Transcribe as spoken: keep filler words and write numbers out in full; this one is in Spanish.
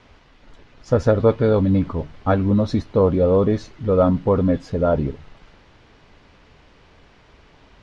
Sacerdote dominico, algunos historiadores lo dan por mercedario.